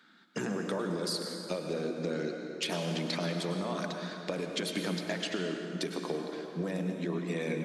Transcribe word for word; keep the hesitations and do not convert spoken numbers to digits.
regardless of the, the challenging times or not. But it just becomes extra difficult when you're in